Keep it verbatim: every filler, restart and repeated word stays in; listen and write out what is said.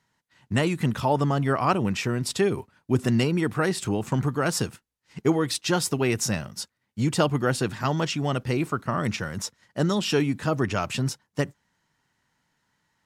Now you can call them on your auto insurance too with the Name Your Price tool from Progressive. It works just the way it sounds. You tell Progressive how much you want to pay for car insurance, and they'll show you coverage options that